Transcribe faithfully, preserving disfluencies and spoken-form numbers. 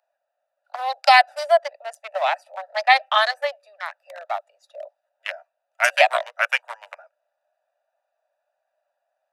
Oh, God, please let this be the last one. Like, I honestly do not care about these two. Yeah. I think, yeah. I think we're moving on.